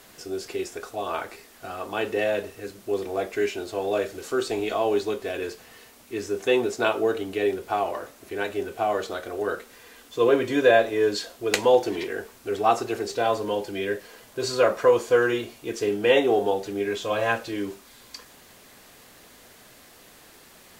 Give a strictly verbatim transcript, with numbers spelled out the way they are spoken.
So in this case, the clock. Uh, my dad has, was an electrician his whole life, and the first thing he always looked at is, is the thing that's not working getting the power? If you're not getting the power, it's not going to work. So the way we do that is with a multimeter. There's lots of different styles of multimeter. This is our Pro thirty. It's a manual multimeter, so I have to